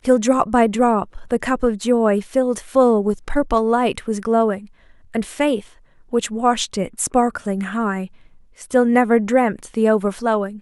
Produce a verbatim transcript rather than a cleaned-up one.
till drop by drop the cup of joy filled full with purple light was glowing, and faith, which washed it sparkling high, still never dreamt the overflowing.